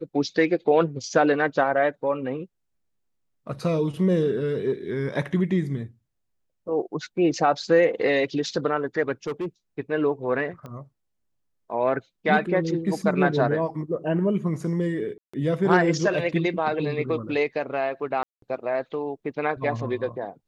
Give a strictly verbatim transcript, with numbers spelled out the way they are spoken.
तो पूछते हैं कि कौन हिस्सा लेना चाह रहा है कौन नहीं। अच्छा, उसमें एक्टिविटीज में। तो उसके हिसाब से एक लिस्ट बना लेते हैं बच्चों की, कितने लोग हो रहे हैं हाँ। और क्या नहीं, क्या क- चीज वो किस चीज करना में चाह बोल रहे रहे हैं। हो आप, मतलब एनुअल फंक्शन में या फिर हाँ, हिस्सा जो लेने के लिए, एक्टिविटी भाग लेने, कोई प्ले कर रहा है, कोई डांस कर रहा है, तो कितना क्या हाँ हाँ सभी का हाँ। क्या है।